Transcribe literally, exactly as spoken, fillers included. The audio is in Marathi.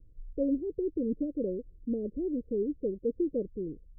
तेव्हा ते तुमच्याकडे माझ्याविषयी चौकशी करतील.